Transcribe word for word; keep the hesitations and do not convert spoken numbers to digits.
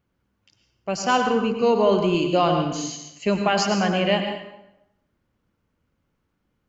Passar el Rubicó vol dir, doncs, fer un pas de manera